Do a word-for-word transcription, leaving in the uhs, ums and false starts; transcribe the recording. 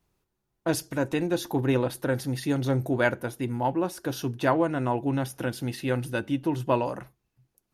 Es pretén descobrir les transmissions encobertes d'immobles que subjauen en algunes transmissions de títols valor.